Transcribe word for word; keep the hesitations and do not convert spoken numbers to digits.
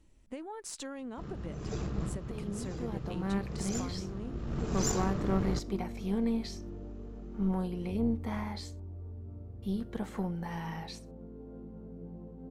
They want stirring up a bit, said the conservative agent despondingly. O cuatro respiraciones muy lentas y profundas.